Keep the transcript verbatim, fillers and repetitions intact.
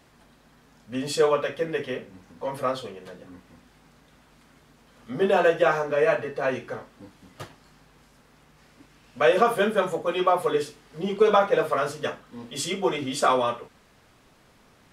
bin se wata kende ke conférence on nyina jam mina la jahanga ya detail kan bay ha fem fem fo ko ni ba fo les ni ko ba ke la france jam isi bori hi sa wato